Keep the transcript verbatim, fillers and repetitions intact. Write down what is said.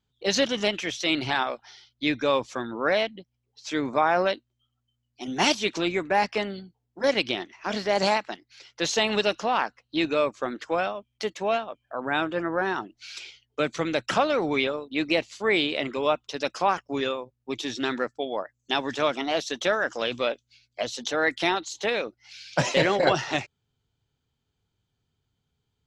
Isn't it interesting how you go from red through violet and magically you're back in red again? How did that happen? The same with a clock. You go from twelve to twelve, around and around. But from the color wheel, you get free and go up to the clock wheel, which is number four. Now we're talking esoterically, but esoteric counts too. They don't want...